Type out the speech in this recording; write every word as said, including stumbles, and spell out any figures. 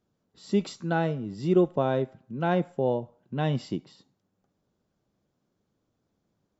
six nine zero five nine four nine six